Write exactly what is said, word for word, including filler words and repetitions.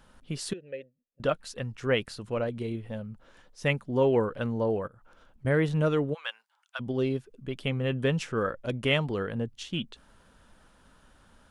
He soon made ducks and drakes of what I gave him, sank lower and lower, marries another woman, I believe, became an adventurer, a gambler, and a cheat.